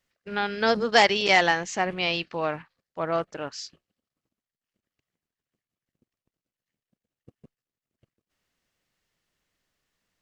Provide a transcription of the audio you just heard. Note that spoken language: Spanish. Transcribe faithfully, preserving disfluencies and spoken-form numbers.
No, no dudaría lanzarme ahí por, por otros.